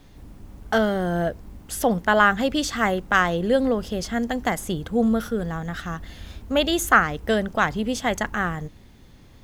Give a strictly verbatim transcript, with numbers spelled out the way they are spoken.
เอ่อส่งตารางให้พี่ชัยไปเรื่องโลเคชั่นตั้งแต่สี่ทุ่มเมื่อคืนแล้วนะคะไม่ได้สายเกินกว่าที่พี่ชัยจะอ่าน